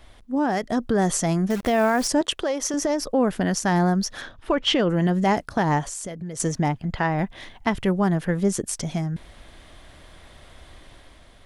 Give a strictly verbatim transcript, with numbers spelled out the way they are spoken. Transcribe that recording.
What a blessing that there are such places as orphan asylums for children of that class, said Missus McIntyre, after one of her visits to him.